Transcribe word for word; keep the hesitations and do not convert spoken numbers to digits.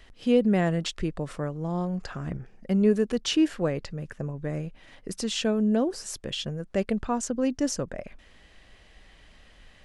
He had managed people for a long time and knew that the chief way to make them obey is to show no suspicion that they can possibly disobey.